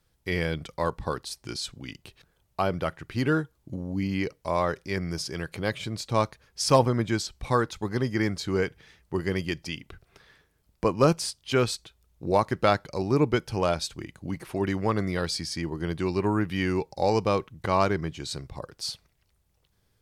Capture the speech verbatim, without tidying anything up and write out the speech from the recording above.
and our parts this week. I'm Doctor Peter. We are in this interconnections talk, solve images, parts. We're going to get into it. We're going to get deep. But let's just walk it back a little bit to last week, week forty-one in the R C C. We're going to do a little review all about God images and parts.